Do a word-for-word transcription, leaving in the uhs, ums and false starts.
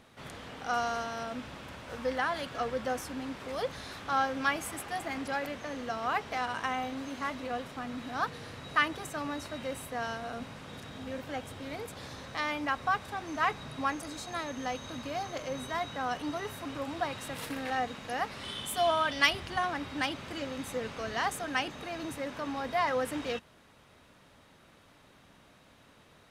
uh, villa, like uh, with the swimming pool. Uh, my sisters enjoyed it a lot, uh, and we had real fun here. Thank you so much for this uh, beautiful experience. And apart from that, one suggestion I would like to give is that inga uh, food romba exceptional la irukku. So night la night cravings irukolla, so night cravings irukumbodhu I wasn't able